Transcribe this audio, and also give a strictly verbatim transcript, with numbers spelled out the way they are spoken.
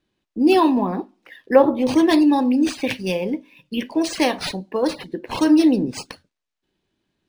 Néanmoins, lors du remaniement ministériel, il conserve son poste de Premier ministre.